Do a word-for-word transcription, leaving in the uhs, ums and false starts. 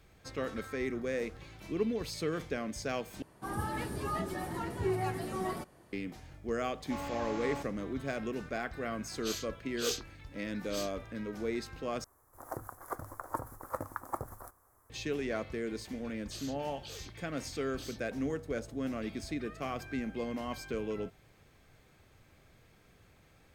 starting to fade away. A little more surf down South Florida. We're out too far away from it. We've had little background surf up here and uh, and the Waste Plus. Chilly out there this morning, and small kind of surf with that northwest wind on. You can see the tops being blown off still a little.